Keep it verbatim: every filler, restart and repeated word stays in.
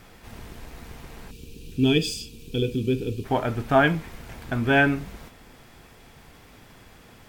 nice a little bit at the at the time, and then